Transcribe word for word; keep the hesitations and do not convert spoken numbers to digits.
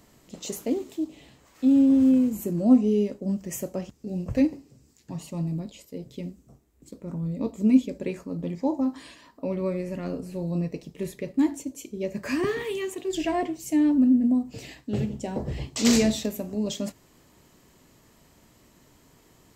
Такі чистенькі. І зимові унти-сапоги. Унти. Ось вони, бачите, які суперові. От в них я приїхала до Львова. У Львові зразу вони такі плюс п'ятнадцять. І я така, а, я зараз жарюся, в мене нема життя. І я ще забула, що